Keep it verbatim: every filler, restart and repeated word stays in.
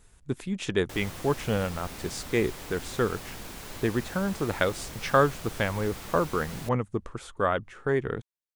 The fugitive being fortunate enough to escape their search, they returned to the house and charged the family with harboring one of the proscribed traitors.